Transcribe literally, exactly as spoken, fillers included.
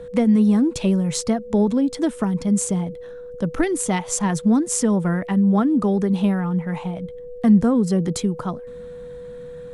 Then the young tailor stepped boldly to the front and said, "The princess has one silver and one golden hair on her head, and those are the two colors."